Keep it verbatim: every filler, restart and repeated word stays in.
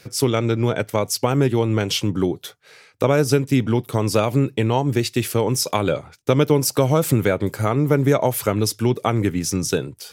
hierzulande nur etwa zwei Millionen Menschen Blut. Dabei sind die Blutkonserven enorm wichtig für uns alle, damit uns geholfen werden kann, wenn wir auf fremdes Blut angewiesen sind.